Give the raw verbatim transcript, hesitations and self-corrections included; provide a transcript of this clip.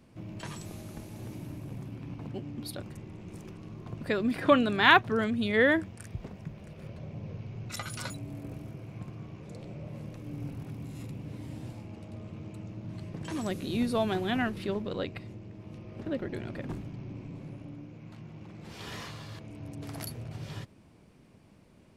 Oh, I'm stuck. Okay, let me go in the map room here. I don't like use all my lantern fuel, but like, I feel like we're doing okay.